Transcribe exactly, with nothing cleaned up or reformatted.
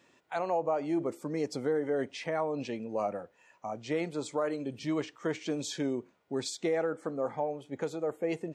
I don't know about you, but for me it's a very, very challenging letter. Uh, James is writing to Jewish Christians who were scattered from their homes because of their faith in